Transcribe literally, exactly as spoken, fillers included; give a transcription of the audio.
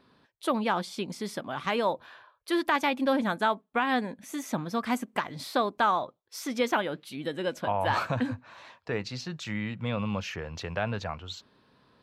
重要性是什么？还有就是大家一定都很想知道 Brian 是什么时候开始感受到世界上有局的这个存在。哦、对，其实局没有那么玄，简单的讲就是